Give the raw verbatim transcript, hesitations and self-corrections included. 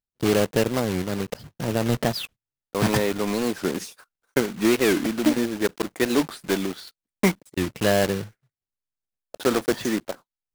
dura eterna y dinámica. Hágame caso. La unidad de luminiscencia. Yo dije luminiscencia, ¿por qué lux de luz? Sí, claro. Solo fue chiripa.